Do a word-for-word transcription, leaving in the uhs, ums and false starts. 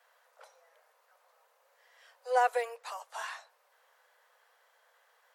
Loving Papa.